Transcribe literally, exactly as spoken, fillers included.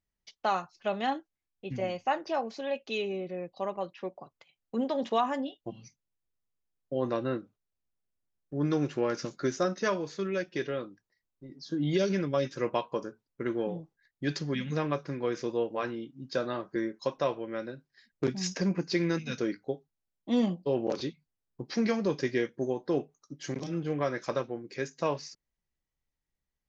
싶다. 그러면 이제 음. 산티아고 순례길을 걸어봐도 좋을 것 같아. 운동 좋아하니? 어, 어, 나는 운동 좋아해서 그 산티아고 순례길은 이, 수- 이야기는 많이 들어봤거든. 응, 그리고 유튜브 영상 같은 거에서도 많이 있잖아. 그 걷다 보면은 그 응, 스탬프 찍는 데도 있고 응, 또 뭐지? 그 풍경도 되게 예쁘고 또 중간중간에 가다 보면 게스트하우스